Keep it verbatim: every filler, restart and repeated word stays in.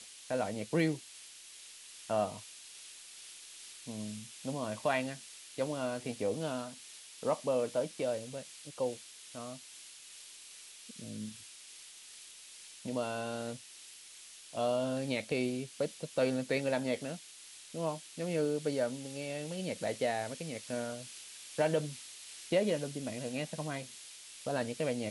thể loại nhạc real. Ờ ừ, đúng rồi, khoan á, giống uh, thiên trưởng uh, rapper tới chơi với cô đó. Ừ. Nhưng mà uh, nhạc thì phải tùy tùy người làm nhạc nữa, đúng không? Giống như bây giờ mình nghe mấy cái nhạc đại trà, mấy cái nhạc uh, random, chế random trên mạng thì nghe sẽ không hay. Phải là những cái bài nhạc